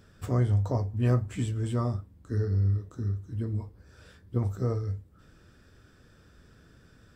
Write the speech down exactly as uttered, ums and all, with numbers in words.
Enfin, ils ont encore bien plus besoin que, que, que de moi. Donc, euh,